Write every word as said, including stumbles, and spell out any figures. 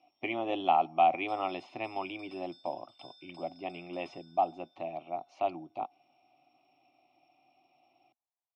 Prima dell'alba arrivano all'estremo limite del porto. Il guardiano inglese balza a terra, saluta